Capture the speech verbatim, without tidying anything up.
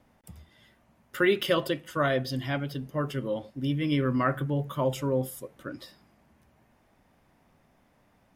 Pre-Celtic tribes inhabited Portugal, leaving a remarkable cultural footprint.